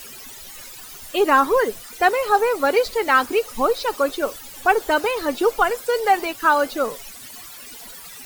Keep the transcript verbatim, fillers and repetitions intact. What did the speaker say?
એ રાહુલ, તમે હવે વરિષ્ઠ નાગરિક હોઈ શકો છો, પણ તમે હજુ પણ સુંદર દેખાઓ છો.